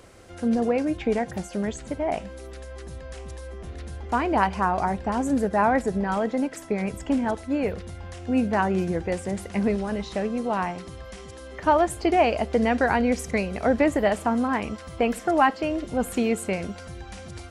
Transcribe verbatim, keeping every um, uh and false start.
from the way we treat our customers today. Find out how our thousands of hours of knowledge and experience can help you. We value your business and we want to show you why. Call us today at the number on your screen or visit us online. Thanks for watching. We'll see you soon.